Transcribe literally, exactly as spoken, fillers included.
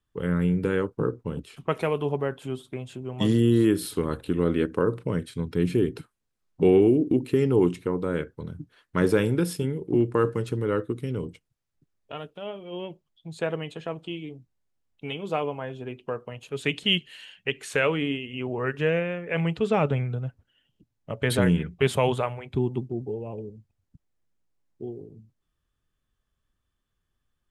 é, ainda é o PowerPoint. Tipo aquela do Roberto Justo que a gente viu uma vez. Isso, aquilo ali é PowerPoint, não tem jeito. Ou o Keynote, que é o da Apple, né? Mas ainda assim, o PowerPoint é melhor que o Keynote. Cara, então, eu sinceramente achava que, que nem usava mais direito o PowerPoint. Eu sei que Excel e, e Word é, é muito usado ainda, né? Apesar de o Sim, pessoal usar muito do Google lá, o, o,